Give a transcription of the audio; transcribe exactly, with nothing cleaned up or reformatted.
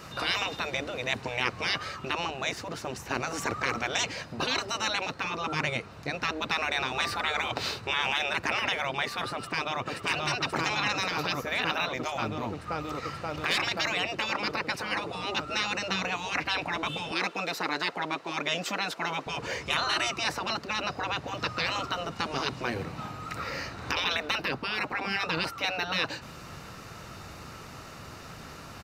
ಕಾರಣ ತಂದಿದ್ದು ಇದೇ ಪುಣ್ಯಾತ್ಮ ನಮ್ಮ ಮೈಸೂರು ಸಂಸ್ಥಾನದ ಸರ್ಕಾರದಲ್ಲೇ ಭಾರತದಲ್ಲೇ ಮೊತ್ತ ಮೊದಲ ಬಾರಿಗೆ ಎಂತ ಅದ್ಭುತ ನೋಡಿ. ನಾವು ಮೈಸೂರಿಗರು ಅಂದ್ರೆ ಕನ್ನಡಿಗರು ಮೈಸೂರು ಸಂಸ್ಥಾನದವರು ಅದರಲ್ಲಿ ಕಾರ್ಮಿಕರು ಎಂಟು ಅವರ್ ಮಾತ್ರ ಕೆಲಸ ಮಾಡಬೇಕು, ಒಂಬತ್ತನೇ ಅವರಿಂದ ಅವ್ರಿಗೆ ಓವರ್ ಟೈಮ್ ಕೊಡಬೇಕು, ವಾರಕ್ಕೊಂದು ದಿವಸ ರಜಾ ಕೊಡಬೇಕು, ಅವ್ರಿಗೆ ಇನ್ಶೂರೆನ್ಸ್ ಕೊಡಬೇಕು, ಎಲ್ಲ ರೀತಿಯ ಸವಲತ್ತುಗಳನ್ನು ಕೊಡಬೇಕು ಅಂತ ಕಾನೂನು ತಂದಂಥ ಮಹಾತ್ಮ ಇವರು. ತಮ್ಮಲ್ಲಿದ್ದಂಥ ಅಪಾರ ಪ್ರಮಾಣದ ಆಸ್ತಿಯನ್ನೆಲ್ಲ